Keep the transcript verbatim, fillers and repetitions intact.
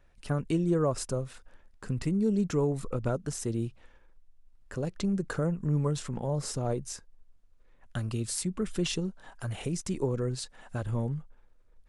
Count Ilya Rostov continually drove about the city, collecting the current rumors from all sides, and gave superficial and hasty orders at home